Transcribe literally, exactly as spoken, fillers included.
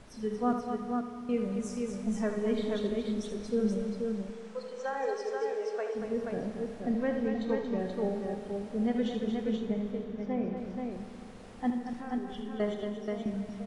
To the one, to the one, feelings, feelings, and her relationship, relations to children, was desirous of being acquainted with her, and readily talked therefore, whenever she, whenever she benefited the same, and encouraged pleasure, pleasure.